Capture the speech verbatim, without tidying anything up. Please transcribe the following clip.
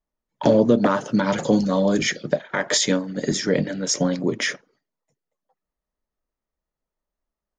All the mathematical knowledge of Axiom is written in this language.